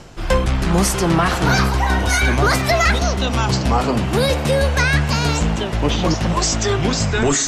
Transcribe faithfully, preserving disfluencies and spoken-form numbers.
Musste machen. Musste machen. Musste machen. Musste machen. Musste machen. Musste machen. Musste. Musste. Musste.